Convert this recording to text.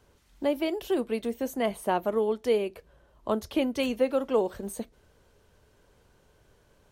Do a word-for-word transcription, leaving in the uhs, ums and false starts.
Na i fynd rhywbryd wythnos nesaf ar ôl deg, ond cyn deuddeg o'r gloch yn sicr.